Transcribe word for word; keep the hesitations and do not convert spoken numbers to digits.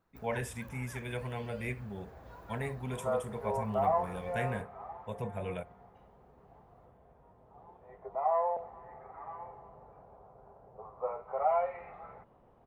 পরে স্মৃতি হিসেবে যখন আমরা দেখবো, অনেকগুলো ছোট ছোট কথা মনে পড়ে যাবে, তাই না? কত ভালো লাগে।